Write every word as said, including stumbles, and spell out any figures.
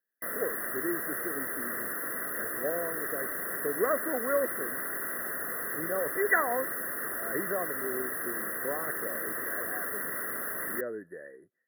It is the silly season, as long as I... So Russell Wilson, you know, he goes. Uh, he's on the move to the Broncos. That happened the other day.